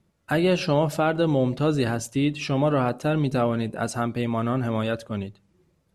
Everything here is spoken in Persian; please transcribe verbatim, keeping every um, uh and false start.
اگر شما فرد ممتازی هستید، شما راحت‌تر می‌توانید از همپیمانان حمایت کنید.